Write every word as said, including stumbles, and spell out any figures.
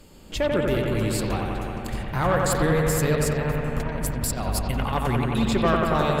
Whichever vehicle you select, our experienced sales staff prides themselves in offering each of our clients